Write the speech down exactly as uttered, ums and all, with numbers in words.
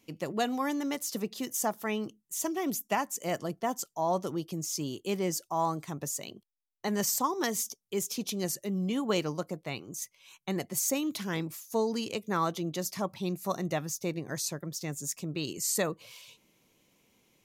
that when we're in the midst of acute suffering, sometimes that's it. Like that's all that we can see. It is all encompassing. And the psalmist is teaching us a new way to look at things, and at the same time, fully acknowledging just how painful and devastating our circumstances can be. So